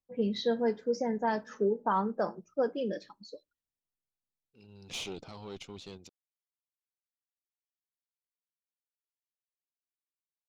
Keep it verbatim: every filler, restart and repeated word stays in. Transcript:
品是会出现在厨房等特定的场所。嗯，是，它会出现在